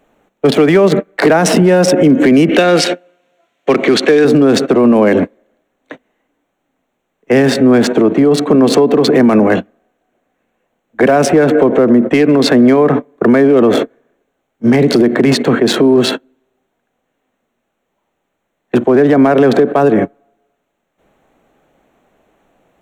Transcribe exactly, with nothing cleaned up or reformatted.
Nuestro Dios, gracias infinitas porque usted es nuestro Noel. Es nuestro Dios con nosotros, Emmanuel. Gracias por permitirnos, Señor, por medio de los méritos de Cristo Jesús, el poder llamarle a usted Padre.